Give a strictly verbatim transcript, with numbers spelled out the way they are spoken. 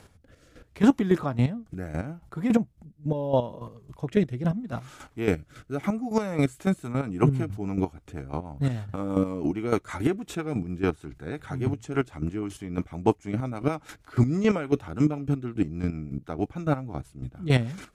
계속 빌릴 거 아니에요? 네. 그게 좀 뭐 걱정이 되긴 합니다. 예. 그래서 한국은행의 스탠스는 이렇게 음. 보는 것 같아요. 네. 어, 우리가 가계부채가 문제였을 때 가계부채를 잠재울 수 있는 방법 중에 하나가 금리 말고 다른 방편들도 있는다고 판단한 것 같습니다. 예.